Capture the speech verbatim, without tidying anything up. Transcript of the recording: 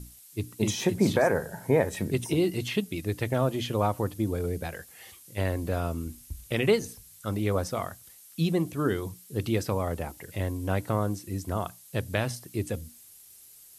It, it, it should be better. Yeah, it should be. It, it, it should be. The technology should allow for it to be way, way better. And um, and it is on the E O S R, even through the D S L R adapter. And Nikon's is not. At best, it's a